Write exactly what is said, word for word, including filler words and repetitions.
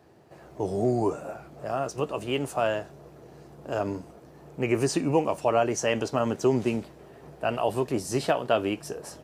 Ruhe. Ja, es wird auf jeden Fall ähm, eine gewisse Übung erforderlich sein, bis man mit so einem Ding dann auch wirklich sicher unterwegs ist.